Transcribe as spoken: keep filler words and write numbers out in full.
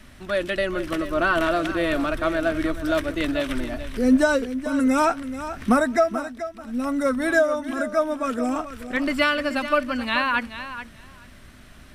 ரொம்ப என்டர்டெயின்மெண்ட் பண்ண போறேன். அதனால வந்துட்டு மறக்காம எல்லா வீடியோ ஃபுல்லா பார்த்து என்ஜாய் பண்ணுங்க. என்ஜாய் பண்ணுங்க. மறக்காம நாங்க வீடியோ மறக்காம பார்க்கலாம். ரெண்டு சேனலுக்கு சப்போர்ட் பண்ணுங்க.